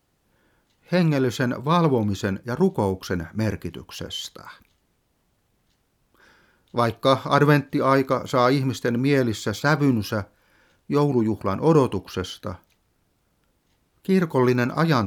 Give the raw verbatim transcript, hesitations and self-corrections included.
Hengellisen valvomisen ja rukouksen merkityksestä. Vaikka adventtiaika saa ihmisten mielissä sävynsä joulujuhlan odotuksesta, kirkollinen ajan